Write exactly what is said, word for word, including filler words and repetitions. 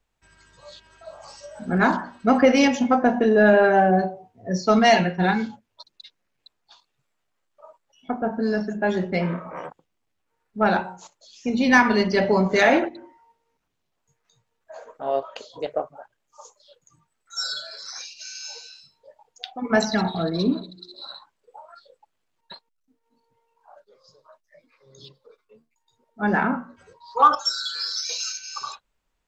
أنا ممكن دي مش نحطها في السومير مثلا، نحطها في في الباج الثاني. فوالا نجي نعمل الديابو نتاعي. اوكي ديابو فورماسيون اون لين. فوالا